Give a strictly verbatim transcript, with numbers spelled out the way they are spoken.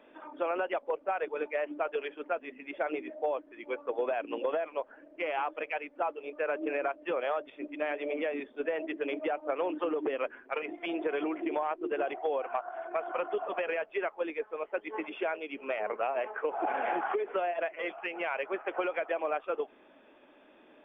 sono andati a portare quello che è stato il risultato di sedici anni di sforzi di questo governo, un governo che ha precarizzato un'intera generazione. Oggi centinaia di migliaia di studenti sono in piazza non solo per respingere l'ultimo atto della riforma, ma soprattutto per reagire a quelli che sono stati sedici anni di merda, ecco. Questo è il segnale, questo è quello che abbiamo lasciato